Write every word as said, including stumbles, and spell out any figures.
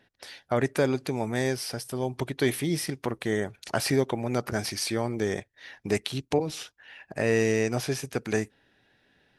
Ahorita el último mes ha estado un poquito difícil porque ha sido como una transición de, de equipos. Eh, no sé si te platiqué